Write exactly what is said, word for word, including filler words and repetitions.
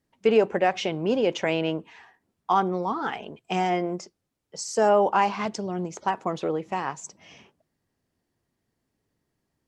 video production media training online. And so I had to learn these platforms really fast.